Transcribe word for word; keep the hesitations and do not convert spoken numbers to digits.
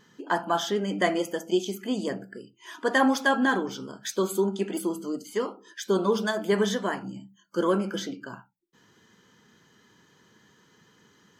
от машины до места встречи с клиенткой, потому что обнаружила, что в сумке присутствует все, что нужно для выживания, кроме кошелька.